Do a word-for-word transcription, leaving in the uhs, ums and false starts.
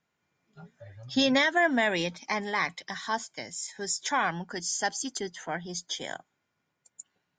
He never married and lacked a hostess whose charm could substitute for his chill.